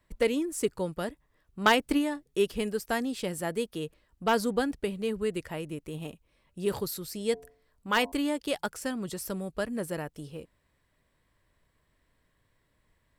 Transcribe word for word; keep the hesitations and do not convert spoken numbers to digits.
ترین سکوں پر مائتریہ ایک ہندوستانی شہزادے کے بازوبند پہنے ہوئے دکھائی دیتے ہیں، یہ خصوصیت مائتریہ کے اکثر مجسموں پر نظر آتی ہے۔